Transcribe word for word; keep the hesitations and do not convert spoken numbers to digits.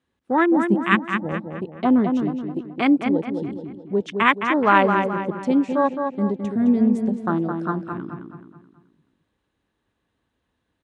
Form is the actual, the energy, the entelechy, which actualizes the potential and determines the final compound.